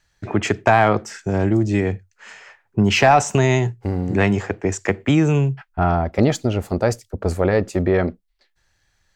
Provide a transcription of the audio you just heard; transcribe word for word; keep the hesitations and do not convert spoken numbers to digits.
Читают люди несчастные, mm. для них это эскапизм. А, конечно же, фантастика позволяет тебе